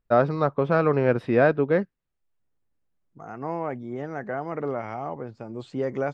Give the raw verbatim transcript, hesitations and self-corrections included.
Estaba haciendo unas cosas de la universidad, ¿y tú qué? Mano, aquí en la cama, relajado, pensando si a clase.